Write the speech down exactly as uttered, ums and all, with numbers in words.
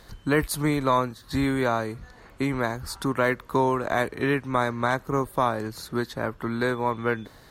lets me launch G U I Emacs to write code and edit my macro files which have to live on Windows.